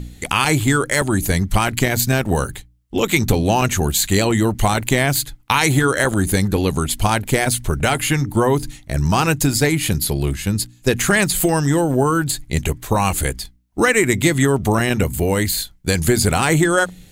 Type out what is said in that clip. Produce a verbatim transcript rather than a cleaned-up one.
I Hear Everything Podcast Network. Looking to launch or scale your podcast? I Hear Everything delivers podcast production, growth, and monetization solutions that transform your words into profit. Ready to give your brand a voice? Then visit I Hear Everything.